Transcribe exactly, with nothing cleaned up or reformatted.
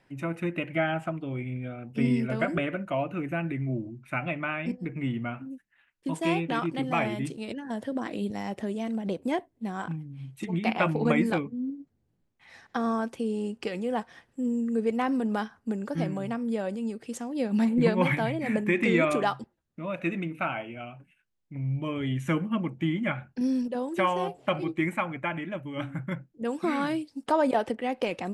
Thì cho chơi tẹt ga xong rồi ờ, Ừ, về là các đúng. bé vẫn có thời gian để ngủ sáng ngày mai Ừ. ấy, được nghỉ mà. Chính Ok, xác thế đó, thì thứ nên bảy là đi. chị nghĩ là thứ bảy là thời gian mà đẹp nhất đó, Ừ. Chị cho nghĩ cả phụ tầm mấy huynh giờ? lẫn. Ờ, thì kiểu như là ừ, người Việt Nam mình mà mình có Ừ. thể mời năm giờ nhưng nhiều khi sáu giờ mấy Đúng giờ rồi. mới tới, nên là mình Thế thì cứ chủ ờ, động. đúng rồi, thế thì mình phải ờ, mời sớm hơn một tí nhỉ? Ừ, đúng chính Cho xác. tầm một tiếng sau người ta đến là vừa. Đúng rồi, có bao giờ thực ra kể cả